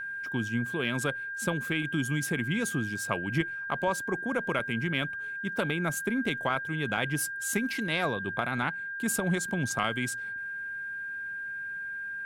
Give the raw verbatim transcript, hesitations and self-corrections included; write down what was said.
de influenza são feitos nos serviços de saúde após procura por atendimento e também nas trinta e quatro unidades Sentinela do Paraná, que são responsáveis